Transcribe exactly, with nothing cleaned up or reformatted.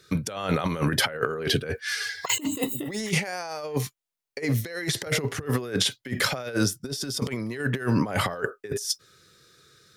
I'm done. I'm going to retire early today. We have a very special privilege because this is something near dear to my heart. It's